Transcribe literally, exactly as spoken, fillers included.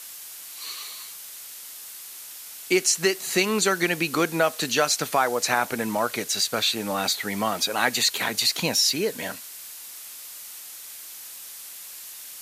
It's that things are going to be good enough to justify what's happened in markets, especially in the last three months. And I just, I just can't see it, man.